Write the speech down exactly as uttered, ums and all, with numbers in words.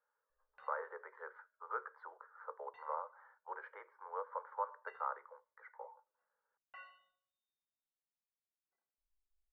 Weil der Begriff Rückzug verboten war, wurde stets nur von Frontbegradigung gesprochen.